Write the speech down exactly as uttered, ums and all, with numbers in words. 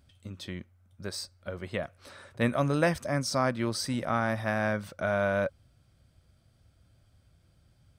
into this over here. Then on the left hand side, you'll see I have uh,